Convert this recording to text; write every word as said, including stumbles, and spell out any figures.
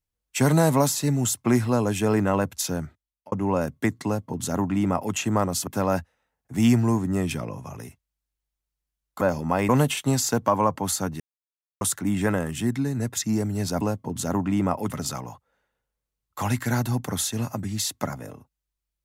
Černé vlasy mu splihle ležely na lebce, odulé pytle pod zarudlýma očima na svetele výmluvně žalovali. Kvého mají konečně se Pavla posadil. Rozklížené židly nepříjemně zavle pod zarudlýma odvrzalo. Kolikrát ho prosila, aby jí spravil.